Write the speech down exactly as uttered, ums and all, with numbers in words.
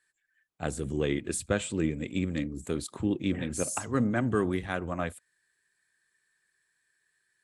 as of late, especially in the evenings, those cool evenings yes. that I remember we had when I